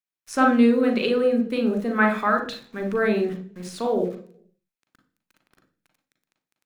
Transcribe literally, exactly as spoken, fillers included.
some new and alien thing within my heart, my brain, my soul.